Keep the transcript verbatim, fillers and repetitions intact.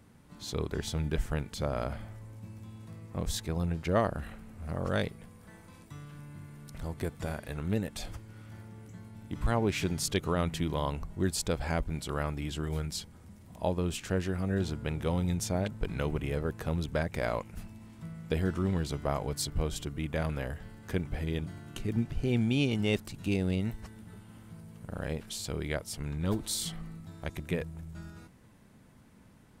So there's some different, uh, oh, skill in a jar. All right. I'll get that in a minute. You probably shouldn't stick around too long. Weird stuff happens around these ruins. All those treasure hunters have been going inside, but nobody ever comes back out. They heard rumors about what's supposed to be down there. Couldn't pay in, couldn't pay me enough to go in. All right, so we got some notes. I could get